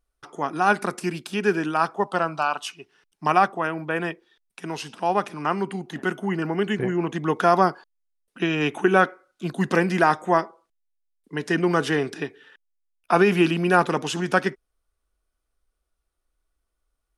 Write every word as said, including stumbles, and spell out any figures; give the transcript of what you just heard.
l'altra ti richiede dell'acqua per andarci, ma l'acqua è un bene che non si trova, che non hanno tutti, per cui nel momento in sì. cui uno ti bloccava eh, quella in cui prendi l'acqua mettendo un agente, avevi eliminato la possibilità che